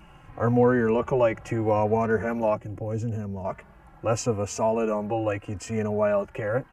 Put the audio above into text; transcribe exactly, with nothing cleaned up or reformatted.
are more your look-alike to uh, water hemlock and poison hemlock. Less of a solid umbel like you'd see in a wild carrot.